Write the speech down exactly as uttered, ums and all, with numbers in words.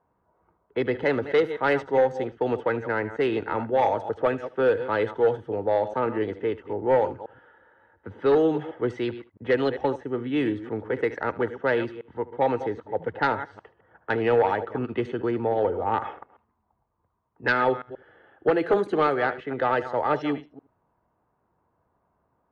It became the fifth highest grossing film of twenty nineteen and was the twenty-third highest grossing film of all time during its theatrical run. The film received generally positive reviews from critics and with praise for performances of the cast. And you know what, I couldn't disagree more with that. Now, when it comes to my reaction, guys, so as you